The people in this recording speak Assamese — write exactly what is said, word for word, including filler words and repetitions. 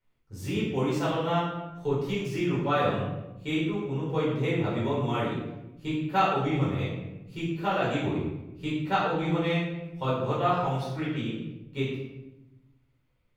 যি পৰিচালনা সঠিক যি ৰূপায়ণ সেইটো কোনোপধ্যেই ভাবিব নোৱাৰি শিক্ষা অবিহনে শিক্ষা লাগিবই শিক্ষা অবিহনে সভ্যতা সংস্কৃতি কেত